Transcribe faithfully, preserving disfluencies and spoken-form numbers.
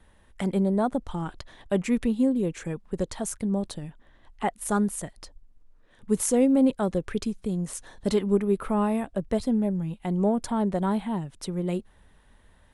and in another part a drooping heliotrope with a Tuscan motto, "At sunset," with so many other pretty things that it would require a better memory and more time than I have to relate.